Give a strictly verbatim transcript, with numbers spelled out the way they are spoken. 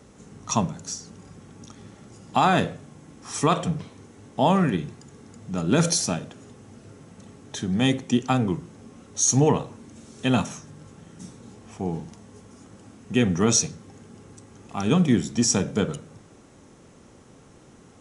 convex. I flatten only the left side to make the angle smaller enough for game dressing. I don't use this side bevel.